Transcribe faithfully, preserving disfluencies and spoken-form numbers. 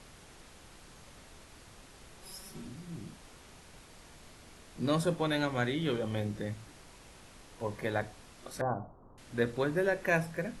No se pone en amarillo, obviamente, porque la, o sea, después de la cáscara